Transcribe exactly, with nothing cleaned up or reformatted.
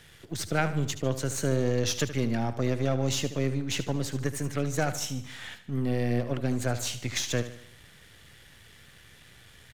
usprawnić proces szczepienia. Pojawiało się, pojawiły się pomysły decentralizacji organizacji tych szczepień.